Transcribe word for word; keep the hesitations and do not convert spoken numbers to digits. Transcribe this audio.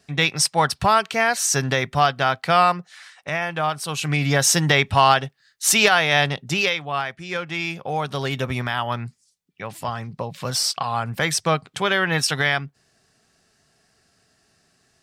Dayton Sports Podcast, cinday pod dot com, and on social media, CindayPod, C I N D A Y P O D, or the Lee W. Mowen. You'll find both of us on Facebook, Twitter, and Instagram.